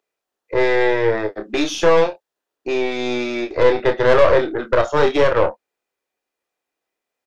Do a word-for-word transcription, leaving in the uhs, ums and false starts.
eh, Vision y el que tiene lo, el, el brazo de hierro.